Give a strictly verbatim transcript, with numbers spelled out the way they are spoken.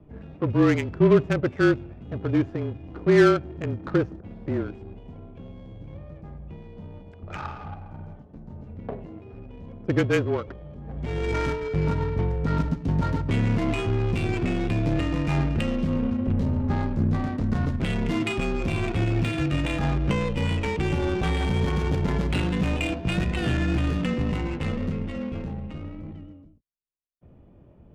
for brewing in cooler temperatures and producing clear and crisp beers. It's a good day's work.